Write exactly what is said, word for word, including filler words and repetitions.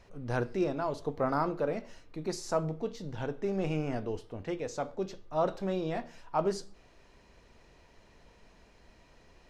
धरती है ना उसको प्रणाम करें, क्योंकि सब कुछ धरती में ही है दोस्तों, ठीक है, सब कुछ अर्थ में ही है। अब इस